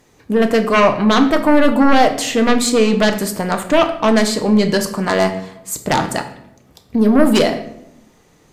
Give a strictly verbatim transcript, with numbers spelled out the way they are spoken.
Dlatego mam taką regułę, trzymam się jej bardzo stanowczo, ona się u mnie doskonale sprawdza. Nie mówię,